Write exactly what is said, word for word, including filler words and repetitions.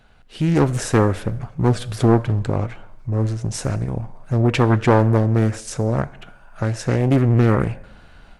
He of the seraphim, most absorbed in God, Moses and Samuel, and whichever John thou mayest select, I say, and even Mary,